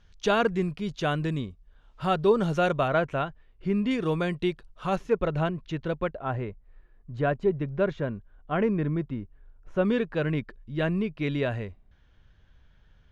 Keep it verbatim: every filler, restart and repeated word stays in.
चार दिन की चांदनी हा दोन हजार बाराचा हिंदी रोमँटिक हास्यप्रधान चित्रपट आहे, ज्याचे दिग्दर्शन आणि निर्मिती समीर कर्णिक यांनी केली आहे.